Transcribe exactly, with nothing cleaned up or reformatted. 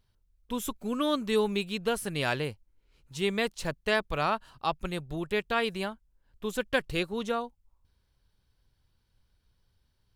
तुस कु'न होंदे ओ मिगी दस्सने आह्‌ले जे में छत्तै परा अपने बूह्‌टे हटाई देआं? तुस ढट्ठे खूह् जाओ।